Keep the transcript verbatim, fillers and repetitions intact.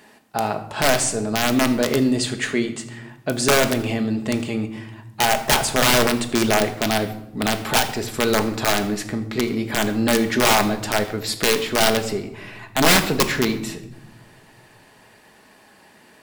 uh, person. And I remember in this retreat observing him and thinking, uh, that's what I want to be like when I when I practice for a long time, this completely kind of no drama type of spirituality. And after the retreat,